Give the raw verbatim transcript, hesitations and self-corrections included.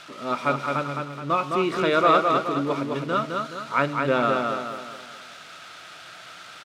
حنعطي خيارات لكل واحد منا عند